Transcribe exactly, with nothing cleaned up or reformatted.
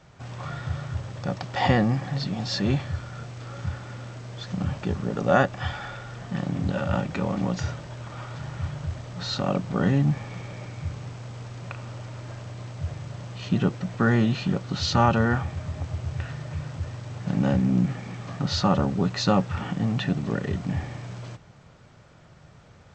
Got the pen, as you can see. Just gonna get rid of that and uh, go in with solder braid. Heat up the braid, heat up the solder, and then the solder wicks up into the braid.